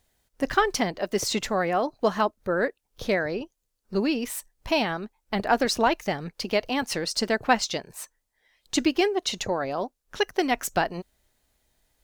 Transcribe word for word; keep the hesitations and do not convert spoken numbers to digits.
The content of this tutorial will help Bert, Carrie, Luis, Pam, and others like them to get answers to their questions. To begin the tutorial, click the Next button